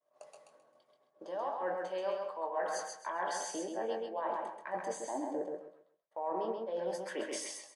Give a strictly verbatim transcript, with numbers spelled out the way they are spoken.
The upper tail coverts are silvery white at the center, forming pale streaks.